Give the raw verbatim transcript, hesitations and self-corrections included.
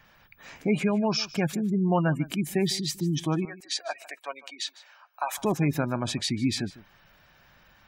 Έχει όμως και αυτήν την μοναδική θέση στην ιστορία της αρχιτεκτονικής. Αυτό θα ήθελα να μας εξηγήσετε.